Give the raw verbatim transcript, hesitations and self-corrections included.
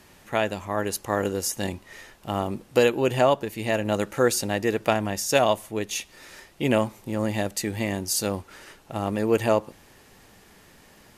probably the hardest part of this thing. Um, but it would help if you had another person. I did it by myself, which, you know, you only have two hands, so um, it would help